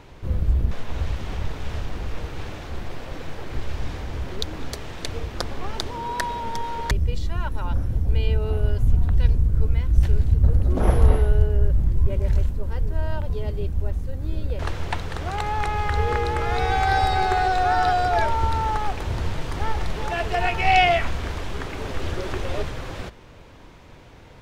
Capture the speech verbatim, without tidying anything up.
Les pêcheurs, mais euh, c'est tout un commerce tout autour. Euh, il y a les restaurateurs, il y a les poissonniers, il y a...